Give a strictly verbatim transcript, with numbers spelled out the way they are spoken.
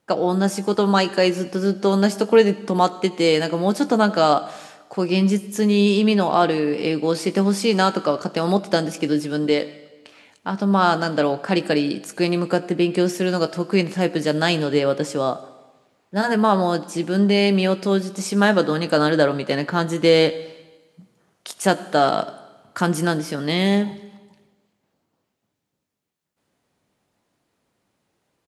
が、同じこと毎回ずっとずっと同じところで止まってて、なんかもうちょっとなんか、こう現実に意味のある英語を教えてほしいなとか勝手に思ってたんですけど、自分で。あとまあなんだろう、カリカリ机に向かって勉強するのが得意なタイプじゃないので、私は。なのでまあもう自分で身を投じてしまえばどうにかなるだろうみたいな感じで来ちゃった感じなんですよね。